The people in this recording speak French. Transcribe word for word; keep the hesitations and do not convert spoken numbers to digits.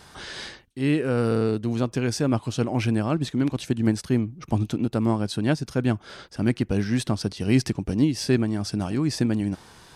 et euh, de vous intéresser à Mark Russell en général, puisque même quand il fait du mainstream, je pense not- notamment à Red Sonja, c'est très bien. C'est un mec qui n'est pas juste un satiriste et compagnie, il sait manier un scénario, il sait manier une...